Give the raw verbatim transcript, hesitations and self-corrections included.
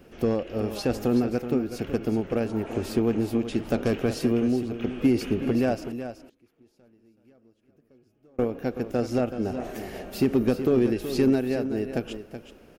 То вся страна готовится к этому празднику. Сегодня звучит такая красивая музыка, песни, пляски. Как это азартно. Все подготовились, все нарядные. Так что